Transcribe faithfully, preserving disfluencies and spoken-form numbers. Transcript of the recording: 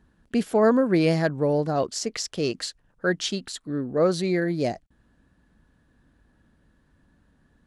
Before Maria had rolled out six cakes, her cheeks grew rosier yet.